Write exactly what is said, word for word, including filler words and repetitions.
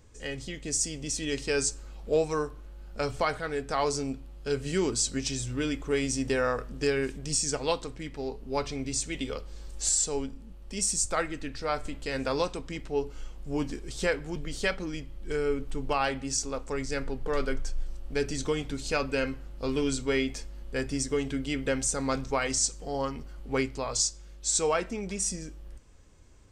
And here you can see this video has over uh, five hundred thousand uh, views, which is really crazy. There are there this is a lot of people watching this video, so this is targeted traffic, and a lot of people would ha would be happily uh, to buy this, for example, product that is going to help them uh, lose weight, that is going to give them some advice on weight loss. So I think this is